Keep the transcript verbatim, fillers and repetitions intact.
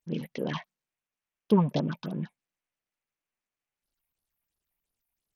viltyä tuntematon.